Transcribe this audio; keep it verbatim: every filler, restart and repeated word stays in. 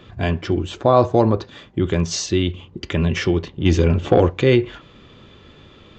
and choose file format, you can see it can shoot either in four K